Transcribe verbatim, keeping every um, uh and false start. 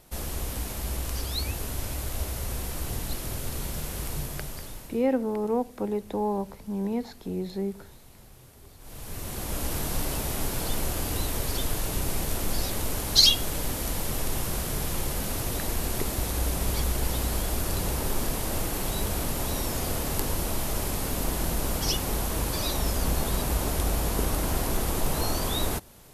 Первый урок политолог, немецкий язык.